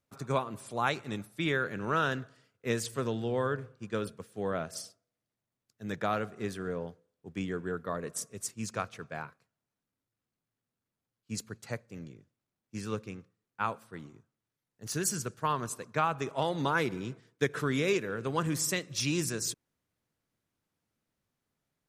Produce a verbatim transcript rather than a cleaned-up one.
have to go out in flight and in fear and run is, for the Lord, he goes before us. And the God of Israel will be your rear guard. It's, it's, he's got your back. He's protecting you. He's looking out for you. And so this is the promise that God, the Almighty, the Creator, the one who sent Jesus